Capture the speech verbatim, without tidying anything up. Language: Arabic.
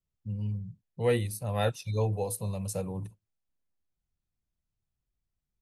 مم. كويس، انا ما عرفتش اجاوبه اصلا لما سالوني.